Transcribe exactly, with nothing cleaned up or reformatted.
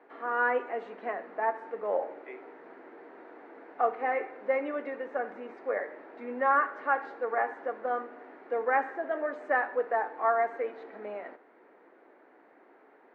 high as you can. That's the goal. Okay? Then you would do this on Z squared. Do not touch the rest of them. The rest of them were set with that R S H command.